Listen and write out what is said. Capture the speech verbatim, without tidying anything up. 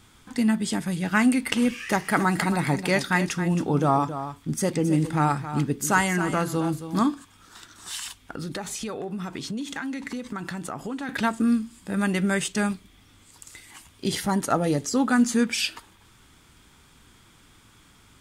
Den habe ich einfach hier reingeklebt. Da kann, man kann da halt Geld reintun oder einen Zettel mit ein paar liebe Zeilen oder so. Ne? Also das hier oben habe ich nicht angeklebt. Man kann es auch runterklappen, wenn man den möchte. Ich fand es aber jetzt so ganz hübsch.